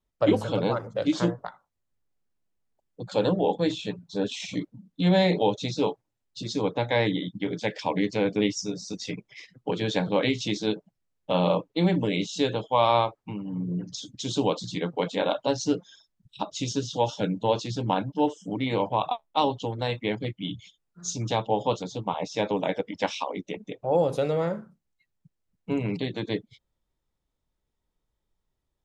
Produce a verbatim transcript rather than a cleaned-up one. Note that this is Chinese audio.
本有可能身的话，你的其实看法？可能我会选择去，因为我其实我其实我大概也有在考虑这类似的事情，我就想说，哎，其实呃，因为马来西亚的话，嗯，就就是我自己的国家了，但是它其实说很多，其实蛮多福利的话，澳澳洲那边会比新加坡或者是马来西亚都来的比较好一点点。哦，真的吗？嗯，对对对，